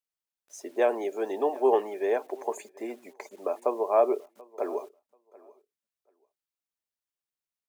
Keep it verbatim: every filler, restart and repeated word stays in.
Ces derniers venaient nombreux en hiver pour profiter du climat favorable palois.